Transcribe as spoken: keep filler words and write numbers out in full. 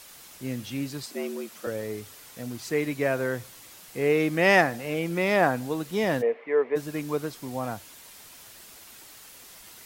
In Jesus' name we pray. And we say together, amen, amen. Well, again, if you're visiting with us, we want to